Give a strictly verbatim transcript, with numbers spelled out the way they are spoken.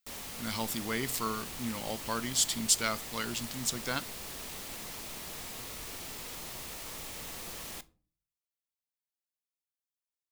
in a healthy way for, you know, all parties, team, staff, players, and things like that.